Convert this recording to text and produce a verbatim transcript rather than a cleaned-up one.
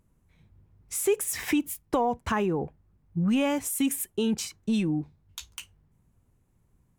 six feet tall Tayo wear six inch heel.